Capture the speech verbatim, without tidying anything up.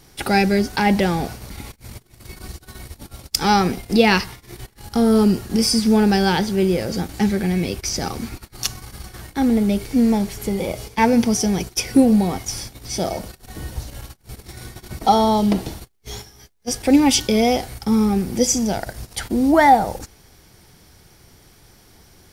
subscribers. I don't. Um, yeah. Um, this is one of my last videos I'm ever gonna make, so I'm gonna make the most of it. I've been posting like two months, so um, that's pretty much it. Um, this is our twelve